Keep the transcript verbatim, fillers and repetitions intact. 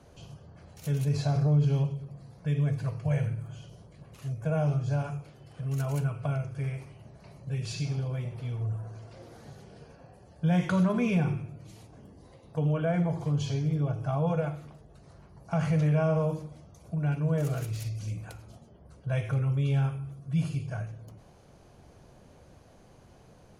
el desarrollo de nuestros pueblos, entrado ya en una buena parte del siglo veintiuno. La economía, como la hemos concebido hasta ahora, ha generado una nueva disciplina, la economía digital.